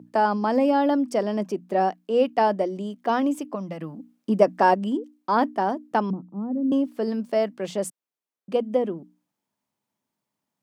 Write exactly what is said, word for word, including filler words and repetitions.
ತ ಮಲಯಾಳಂ ಚಲನಚಿತ್ರ ಏಟಾದಲ್ಲಿ ಕಾಣಿಸಿಕೊಂಡರು, ಇದಕ್ಕಾಗಿ ಆತ ತಮ್ಮ ಆರನೇ ಫಿಲ್ಮ್‌ಫೇರ್ ಪ್ರಶಸ್ತಿ ಗೆದ್ದರು.